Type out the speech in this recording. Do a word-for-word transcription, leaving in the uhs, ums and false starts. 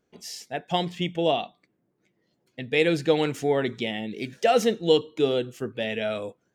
That pumped people up. And Beto's going for it again. It doesn't look good for Beto.